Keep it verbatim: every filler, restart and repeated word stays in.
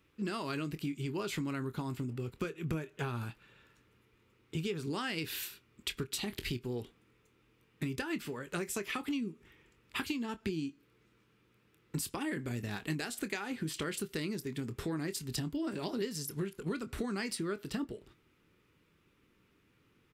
No, I don't think he, he was, from what I'm recalling from the book. But but uh, he gave his life to protect people, and he died for it. Like, it's like, how can you how can you not be inspired by that? And that's the guy who starts the thing as they do the poor knights of the temple. And all it is is that we're we're the poor knights who are at the temple.